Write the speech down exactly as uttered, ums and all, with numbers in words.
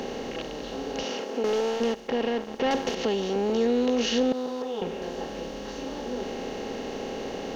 У меня города твои не нужны.